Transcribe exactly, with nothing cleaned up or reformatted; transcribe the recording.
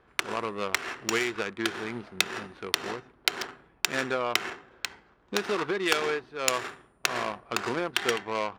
a lot of the ways I do things and, and so forth. And uh, this little video is uh, uh, a glimpse of uh,